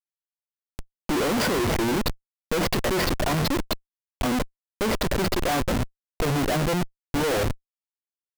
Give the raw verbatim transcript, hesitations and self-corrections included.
He also refused Ghost Acoustic Artist and Ghost Acoustic Album for his album Raw.